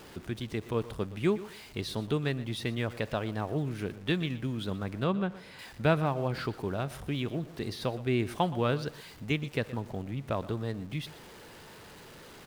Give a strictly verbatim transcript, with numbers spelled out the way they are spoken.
petit épeautre bio et son domaine du Seigneur Katharina Rouge deux mille douze en Magnum, bavarois chocolat, fruits, routes et sorbets framboises, délicatement conduits par domaine du